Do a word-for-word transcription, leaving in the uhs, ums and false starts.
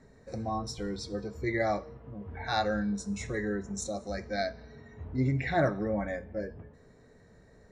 the monsters or to figure out you know, patterns and triggers and stuff like that, you can kind of ruin it. But